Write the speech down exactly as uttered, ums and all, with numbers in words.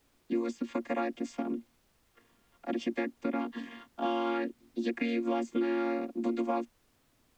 Йосифа Каракіса, архітектора, який, власне, будував